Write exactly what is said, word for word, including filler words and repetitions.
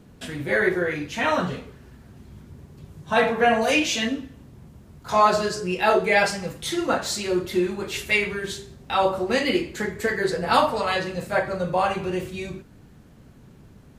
Very, very challenging. Hyperventilation causes the outgassing of too much C O two, which favors alkalinity, tr triggers an alkalizing effect on the body. But if you